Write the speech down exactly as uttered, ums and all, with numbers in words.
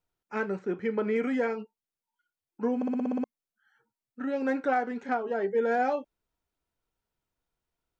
อ่านหนังสือพิมพ์วันนี้หรือยังรู้เรื่องนั้นกลายเป็นข่าวใหญ่ไปแล้ว